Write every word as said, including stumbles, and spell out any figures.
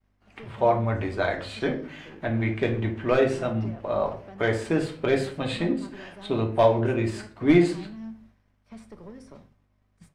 to form a desired shape, and we can deploy some uh, presses, press machines, so the powder is squeezed